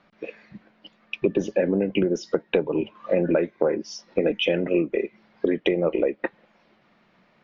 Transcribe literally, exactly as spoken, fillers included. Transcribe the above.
It is eminently respectable and likewise, in a general way, retainer-like.